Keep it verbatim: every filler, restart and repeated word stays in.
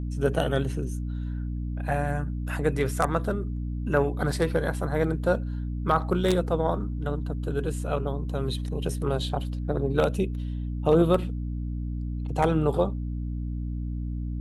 داتا اناليسز، آه الحاجات دي. بس عامة لو انا شايف يعني احسن حاجة ان انت مع الكلية طبعا لو انت بتدرس، او لو انت مش بتدرس مش عارف تفهمني دلوقتي. however تتعلم لغة